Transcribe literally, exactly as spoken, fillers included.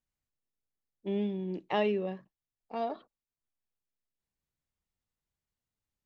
امم ايوه. اه.